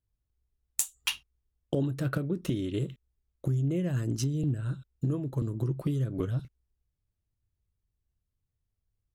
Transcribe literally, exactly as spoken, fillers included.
Omutaka gutiire gwine erangi ina n'omukono gurikwiragura.